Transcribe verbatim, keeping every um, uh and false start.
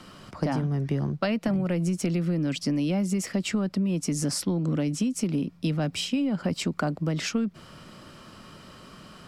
необходимый да. объем. Поэтому родители вынуждены. Я здесь хочу отметить заслугу родителей, и вообще я хочу как большой